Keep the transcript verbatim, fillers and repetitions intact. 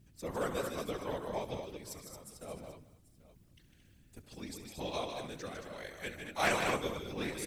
So Vernon and the mother call the police and stuff. The police pull up in the driveway, and, and I don't know the police.